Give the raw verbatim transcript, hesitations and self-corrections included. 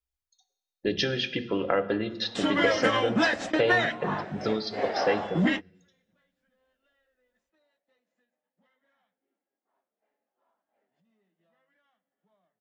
The Jewish people are believed to be descendants of Cain and those of Satan.